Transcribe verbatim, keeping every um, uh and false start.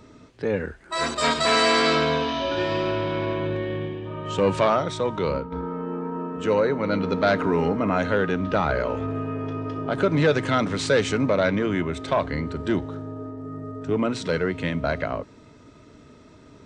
There. So far, so good. Joey went into the back room, and I heard him dial. I couldn't hear the conversation, but I knew he was talking to Duke. Two minutes later, he came back out.